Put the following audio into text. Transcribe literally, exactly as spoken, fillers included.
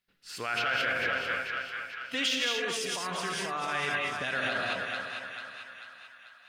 Slash. This show is sponsored by BetterHelp.